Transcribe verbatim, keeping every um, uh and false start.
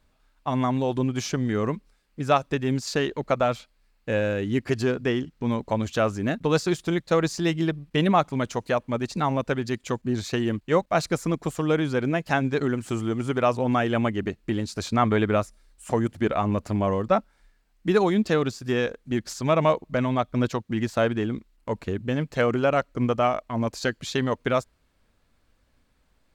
anlamlı olduğunu düşünmüyorum. Mizah dediğimiz şey o kadar e, yıkıcı değil. Bunu konuşacağız yine. Dolayısıyla üstünlük teorisiyle ilgili benim aklıma çok yatmadığı için anlatabilecek çok bir şeyim yok. Başkasının kusurları üzerinden kendi ölümsüzlüğümüzü biraz onaylama gibi bilinç dışından böyle biraz soyut bir anlatım var orada. Bir de oyun teorisi diye bir kısım var ama ben onun hakkında çok bilgi sahibi değilim. Okey. Benim teoriler hakkında da anlatacak bir şeyim yok. Biraz